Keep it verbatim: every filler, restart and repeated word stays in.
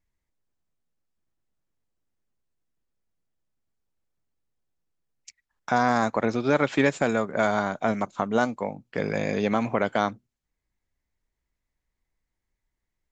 Ah, correcto. Tú te refieres a lo- a- al magma blanco, que le llamamos por acá.